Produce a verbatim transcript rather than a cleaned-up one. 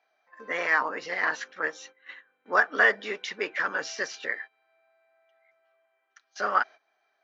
they always asked was, what led you to become a sister? So